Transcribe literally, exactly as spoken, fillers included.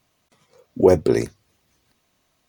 Webley.